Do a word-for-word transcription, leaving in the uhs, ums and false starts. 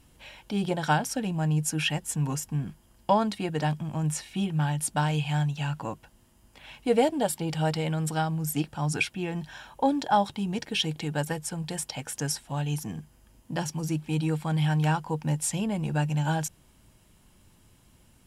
die General Soleimani zu schätzen wussten. Und wir bedanken uns vielmals bei Herrn Jakob. Wir werden das Lied heute in unserer Musikpause spielen und auch die mitgeschickte Übersetzung des Textes vorlesen. Das Musikvideo von Herrn Jakob mit Szenen über General